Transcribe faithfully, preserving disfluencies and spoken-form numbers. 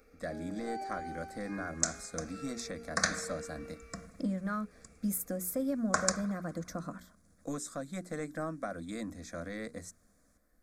دلیل تغییرات نرم افزاری شرکت سازنده. ایرنا بیست و سوم مرداد نود و چهار. عذرخواهی تلگرام برای انتشار است...